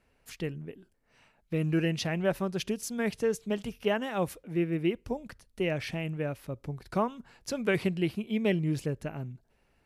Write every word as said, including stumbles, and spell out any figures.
stellen will. Wenn du den Scheinwerfer unterstützen möchtest, melde dich gerne auf w w w punkt der scheinwerfer punkt com zum wöchentlichen E-Mail-Newsletter an.